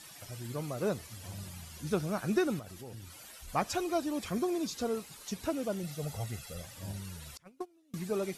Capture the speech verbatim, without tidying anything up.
사실 이런 말은 있어서는 안 되는 말이고 음. 마찬가지로 장동민이 지탄을, 지탄을 받는 지점은 거기에 있어요. 음. 장동민이 유별나게